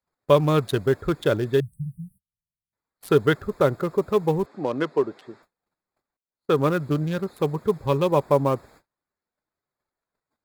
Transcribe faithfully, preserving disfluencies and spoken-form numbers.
ବାପା-ମା' ଯେବେଠୁ ଚାଲିଯାଇଛନ୍ତି, ସେବେଠୁ ତାଙ୍କ କଥା ବହୁତ ମନେ ପଡ଼ୁଛି । ସେମାନେ ଦୁନିଆର ସବୁଠୁ ଭଲ ବାପା-ମା' ।